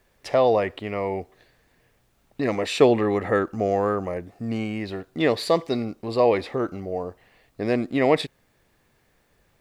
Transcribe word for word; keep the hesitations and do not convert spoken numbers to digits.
tell, like, you know, you know, my shoulder would hurt more, or my knees, or, you know, something was always hurting more. And then, you know, once you